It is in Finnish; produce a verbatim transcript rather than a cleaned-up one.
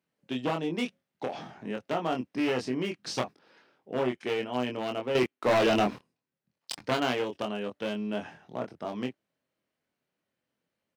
Jani Nikko, ja tämän tiesi Miksa oikein ainoana veikkaajana tänä iltana, joten laitetaan Mikko.